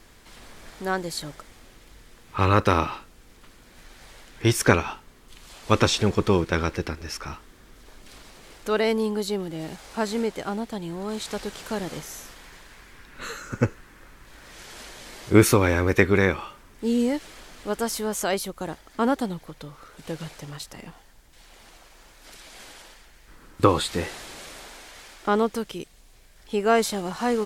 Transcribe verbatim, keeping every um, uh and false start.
何でしょうか。あなた、いつから私のことを疑ってたんですか？トレーニングジムで初めてあなたにお会いした時からです。嘘はやめてくれよ。いいえ、私は最初からあなたのことを疑ってましたよ。どうして？あの時被害者は背後